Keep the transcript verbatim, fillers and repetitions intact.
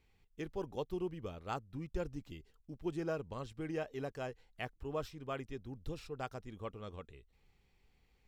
এরপর গত রবিবার রাত দুইটার দিকে উপজেলার বাঁশবেড়িয়া এলাকায় এক প্রবাসীর বাড়িতে দুর্ধর্ষ ডাকাতির ঘটনা ঘটে